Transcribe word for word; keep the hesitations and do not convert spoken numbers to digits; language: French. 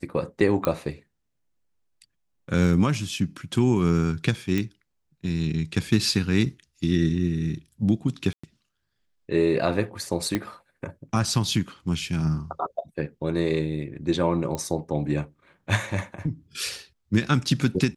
C'est quoi, thé ou café? Euh, moi, je suis plutôt euh, café et café serré et beaucoup de café. Et avec ou sans sucre? Ah, sans sucre. Moi, je suis un. Parfait. On est déjà on, on s'entend bien. Mais un petit peu de thé de